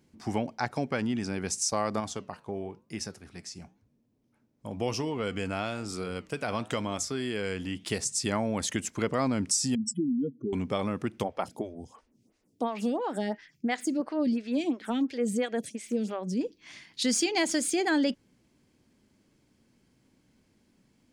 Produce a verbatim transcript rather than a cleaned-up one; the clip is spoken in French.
pouvons accompagner les investisseurs dans ce parcours et cette réflexion. Bon, bonjour Behnaz. Euh, peut-être avant de commencer euh, les questions, est-ce que tu pourrais prendre un petit, un petit deux minutes pour nous parler un peu de ton parcours? Bonjour. Euh, merci beaucoup Olivier. Un grand plaisir d'être ici aujourd'hui. Je suis une associée dans l'équipe